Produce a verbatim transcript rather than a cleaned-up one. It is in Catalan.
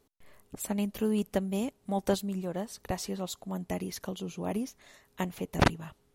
S'han introduït també moltes millores gràcies als comentaris que els usuaris han fet arribar.